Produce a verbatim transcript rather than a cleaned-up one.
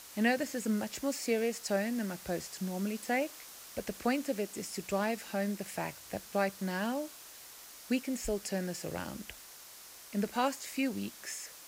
I know this is a much more serious tone than my posts normally take, but the point of it is to drive home the fact that right now, we can still turn this around. In the past few weeks,